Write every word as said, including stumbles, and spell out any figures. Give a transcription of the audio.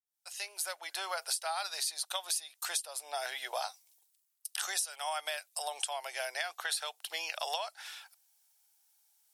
the things that we do at the start of this is, obviously, Chris doesn't know who you are. Chris and I met a long time ago now. Chris helped me a lot.